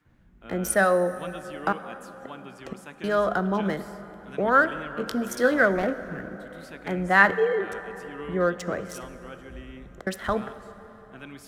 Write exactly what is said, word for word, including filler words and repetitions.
And so, uh, steal a moment, or it can steal your lifetime, and that is your choice. There's help